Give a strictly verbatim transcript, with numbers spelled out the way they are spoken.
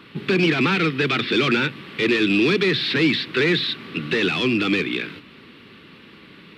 de Miramar de Barcelona en el nueve seis tres de la onda media.